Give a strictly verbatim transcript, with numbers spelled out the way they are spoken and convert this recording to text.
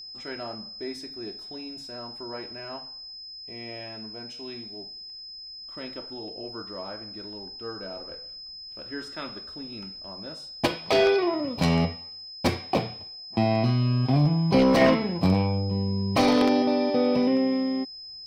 Concentrate on basically a clean sound for right now, and eventually we'll crank up a little overdrive and get a little dirt out of it. But here's kind of the clean on this.